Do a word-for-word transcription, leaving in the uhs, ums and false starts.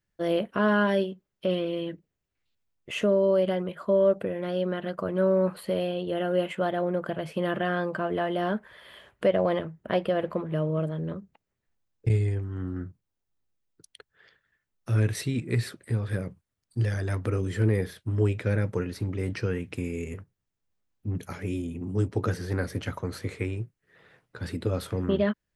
de, ay, eh, yo era el mejor, pero nadie me reconoce y ahora voy a ayudar a uno que recién arranca, bla, bla. Pero bueno, hay que ver cómo lo abordan, ¿no? Em, a ver, sí, es, eh, o sea, la, la producción es muy cara por el simple hecho de que hay muy pocas escenas hechas con C G I, casi todas son Mira.